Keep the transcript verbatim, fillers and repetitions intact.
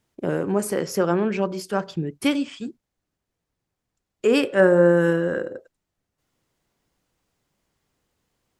Euh, moi, c'est c'est vraiment le genre d'histoire qui me terrifie. Et, euh,